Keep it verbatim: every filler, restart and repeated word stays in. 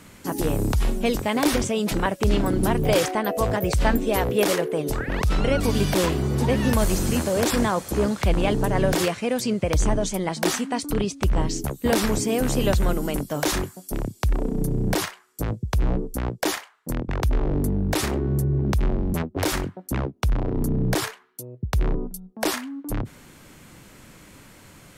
A pie. El canal de Saint Martin y Montmartre están a poca distancia a pie del hotel. République, décimo distrito, es una opción genial para los viajeros interesados en las visitas turísticas, los museos y los monumentos.